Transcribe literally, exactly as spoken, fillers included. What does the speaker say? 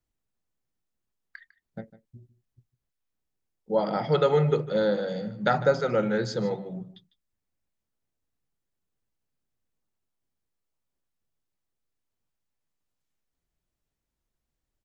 وحوده بندق آه، ده اعتزل ولا لسه موجود؟